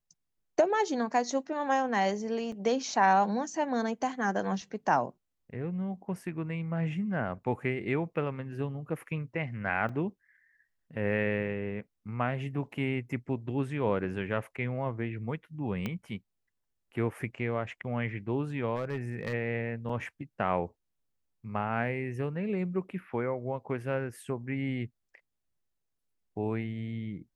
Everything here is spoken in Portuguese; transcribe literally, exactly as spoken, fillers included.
Então, imagina um ketchup e uma maionese lhe deixar uma semana internada no hospital. Eu não consigo nem imaginar, porque eu, pelo menos, eu nunca fiquei internado é, mais do que, tipo, doze horas. Eu já fiquei uma vez muito doente, que eu fiquei, eu acho que umas doze horas é, no hospital. Mas eu nem lembro o que foi, alguma coisa sobre... Foi